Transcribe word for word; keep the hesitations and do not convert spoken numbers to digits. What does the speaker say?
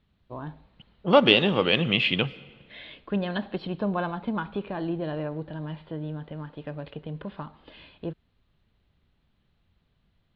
eh. Va bene, va bene, mi fido. Quindi è una specie di tombola matematica, l'idea l'aveva avuta la maestra di matematica qualche tempo fa e